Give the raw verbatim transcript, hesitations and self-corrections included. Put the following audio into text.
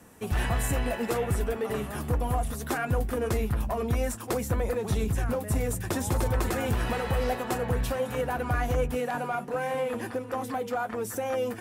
I'm sick, letting go was a remedy. Broken hearts was a crime, no penalty. All them years, wasting my energy. No tears, just wasn't meant to be. Run away like a runaway train. Get out of my head, get out of my brain. Them thoughts might drive you insane.